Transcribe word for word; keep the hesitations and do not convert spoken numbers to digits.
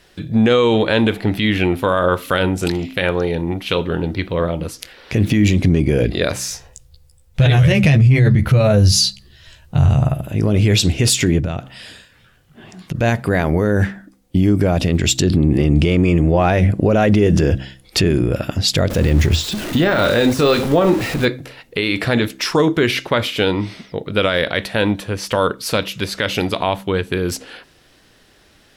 no end of confusion for our friends and family and children and people around us. Confusion can be good. Yes. But anyway. I think I'm here because uh, you want to hear some history about the background, where you got interested in, in gaming and why, what I did to to uh, start that interest. Yeah, and so like one, the, a kind of tropish question that I, I tend to start such discussions off with is,